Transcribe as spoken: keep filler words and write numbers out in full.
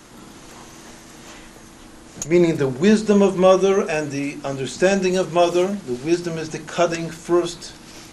Meaning the wisdom of mother and the understanding of mother. The wisdom is the cutting first